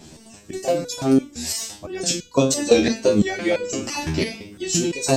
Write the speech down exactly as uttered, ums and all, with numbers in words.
일단 참 여지껏 제자리했던 이야기와는 좀 다르게 예수님께서